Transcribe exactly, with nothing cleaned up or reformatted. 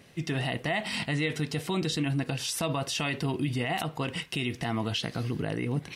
ütőhete, ezért, hogyha fontos önöknek a szabad sajtó ügye, akkor kérjük támogassák a Klubrádiót.